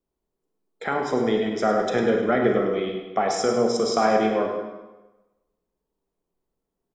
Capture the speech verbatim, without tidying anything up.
Council meetings are attended regularly by civil society organizations.